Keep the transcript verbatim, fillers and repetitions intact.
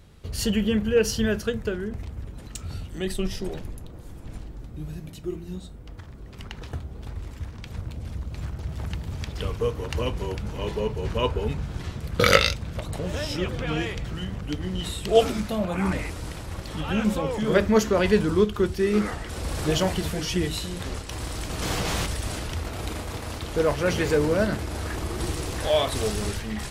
C'est du gameplay asymétrique, t'as vu? Les mecs sont chauds. Ils ont fait des petits peu l'ambiance. Par contre, je n'ai plus de munitions. Oh putain, on va nous mettre. En fait, moi je peux arriver de l'autre côté des gens qui se font chier. Alors là, je les avoine. Oh, c'est bon, on a fini.